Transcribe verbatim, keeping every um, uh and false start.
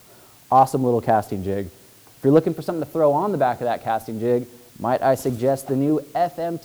Awesome little casting jig. If you're looking for something to throw on the back of that casting jig, might I suggest the new F M